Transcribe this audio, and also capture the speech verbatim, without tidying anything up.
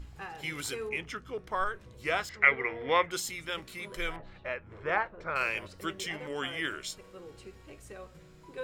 Uh, he was so, an integral part. Yes, I would have loved to see them keep him at that time for two more years. Little toothpick, so